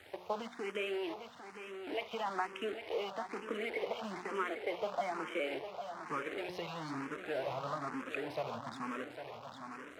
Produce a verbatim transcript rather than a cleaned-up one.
booliisku ay leeyihiin ma jiraan laakiin dadka kulliyeed ee maaragtay dad ayaa ma sheegay waa gartay sayhan dadka hadalada mushaysan Soomaaliyeed